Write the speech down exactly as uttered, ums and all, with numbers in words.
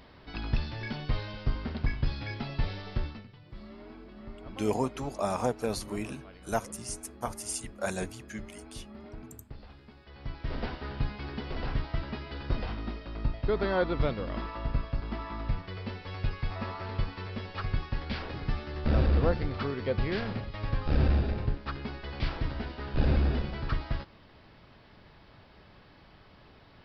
De retour à Rapperswil, l'artiste participe à la vie publique. Good thing I had Defender on. Now for the wrecking crew to get here.